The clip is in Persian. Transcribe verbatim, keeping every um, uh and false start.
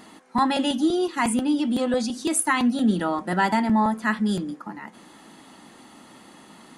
حاملگی هزینه بیولوژیکی سنگینی را به بدن ما تحمیل می‌کند.